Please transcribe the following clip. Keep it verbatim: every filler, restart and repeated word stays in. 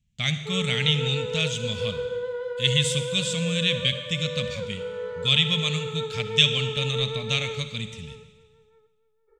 ତାଙ୍କ ରାଣୀ ମୁମତାଜ ମହଲ ଏହି ଶୋକ ସମୟରେ ବ୍ୟକ୍ତିଗତ ଭାବେ ଗରିବମାନଙ୍କୁ ଖାଦ୍ୟ ବଣ୍ଟନର ତଦାରଖ କରିଥିଲେ।